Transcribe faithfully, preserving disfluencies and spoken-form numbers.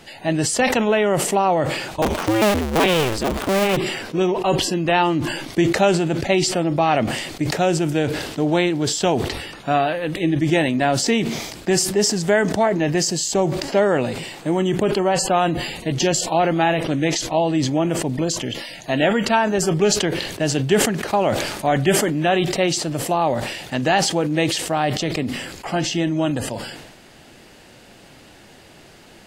And the second layer of flour will create waves, will create little ups and downs because of the paste on the bottom, because of the, the way it was soaked uh, in the beginning. Now see, this, this is very important that this is soaked thoroughly. And when you put the rest on, it just automatically makes all these wonderful blisters. And every time there's a blister, there's a different color or a different nutty taste to the flour. And that's what makes fried chicken crunchy and wonderful.